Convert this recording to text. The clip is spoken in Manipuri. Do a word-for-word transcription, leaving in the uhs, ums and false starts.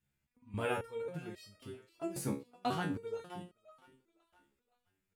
ꯃꯔꯥꯊꯣꯟ ꯑꯗꯨ ꯂꯣꯏꯁꯤꯟꯈꯤ ꯑꯃꯁꯨꯡ ꯑꯍꯥꯟꯕꯗ ꯂꯥꯛꯈꯤ꯫